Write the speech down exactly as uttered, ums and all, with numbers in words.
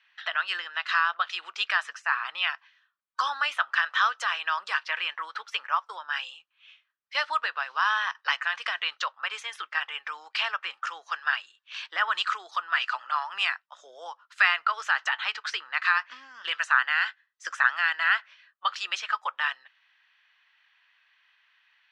แต่น้องอย่าลืมนะคะบางทีวุฒิการศึกษาเนี่ยก็ไม่สำคัญเท่าใจน้องอยากจะเรียนรู้ทุกสิ่งรอบตัวไหมพี่อ้อยพูดบ่อยๆว่าหลายครั้งที่การเรียนจบไม่ได้สิ้นสุดการเรียนรู้แค่เราเปลี่ยนครูคนใหม่และวันนี้ครูคนใหม่ของน้องเนี่ยโอ้โหแฟนก็อุตส่าห์จัดให้ทุกสิ่งนะคะเรียนภาษานะศึกษางานนะบางทีไม่ใช่เขากดดัน